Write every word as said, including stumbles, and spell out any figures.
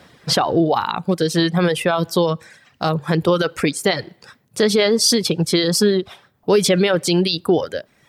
小物啊，或者是他们需要做呃很多的 present， 这些事情其实是我以前没有经历过的。